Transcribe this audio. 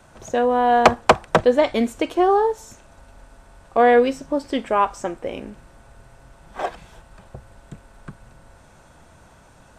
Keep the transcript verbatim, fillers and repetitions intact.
So, uh, does that insta-kill us? Or are we supposed to drop something?